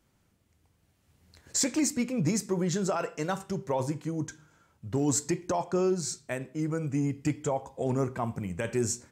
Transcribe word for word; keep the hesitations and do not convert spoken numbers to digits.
Strictly speaking, these provisions are enough to prosecute those TikTokers and even the TikTok owner company, that is